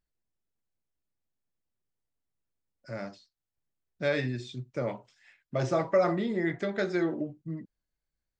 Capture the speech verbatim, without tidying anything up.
É, é isso, então. Mas para mim, então, quer dizer, o,